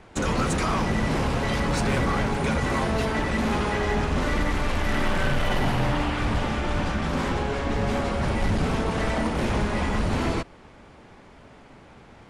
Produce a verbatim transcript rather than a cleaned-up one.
Let's go! Stand by, we gotta go.